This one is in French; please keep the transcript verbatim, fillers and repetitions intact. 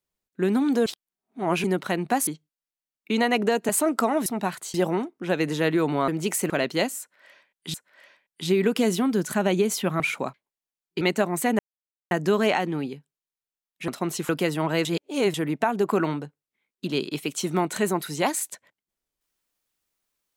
Le nombre de en je ne prennent pas si. Une anecdote, à cinq ans, ils sont partis. J'avais déjà lu au moins. Je me dis que c'est quoi la pièce. J'ai eu l'occasion de travailler sur un choix. Et le metteur en scène a adoré Anouilh. J'ai trente-six fois l'occasion rêvée et je lui parle de Colombe. Il est effectivement très enthousiaste.